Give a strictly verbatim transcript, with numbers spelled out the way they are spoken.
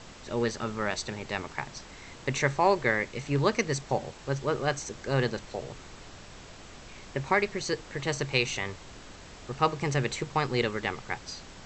always overestimate Democrats. But Trafalgar, if you look at this poll, let's, let, let's go to this poll. The party participation, Republicans have a two-point lead over Democrats.